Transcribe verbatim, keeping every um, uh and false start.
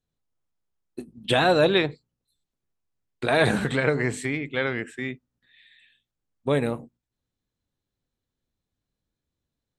Ya, dale. Claro, claro que sí, claro que sí. Bueno,